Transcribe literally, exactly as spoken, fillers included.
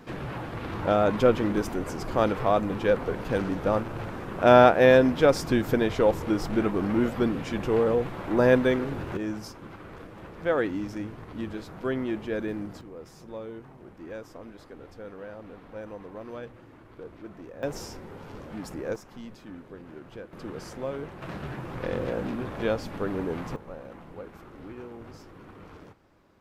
Uh, judging distance is kind of hard in a jet, but it can be done. Uh, and just to finish off this bit of a movement tutorial, landing is very easy. You just bring your jet into a slow with the S. I'm just going to turn around and land on the runway, but with the S, use the S key to bring your jet to a slow, and just bring it into land. Wait for the wheels.